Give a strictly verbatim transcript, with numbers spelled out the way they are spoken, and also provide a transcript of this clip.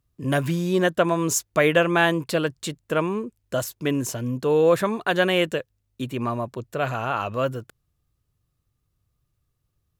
नवीनतमं स्पैडर्म्यान् चलच्चित्रं तस्मिन् सन्तोषम् अजनयत् इति मम पुत्रः अवदत्।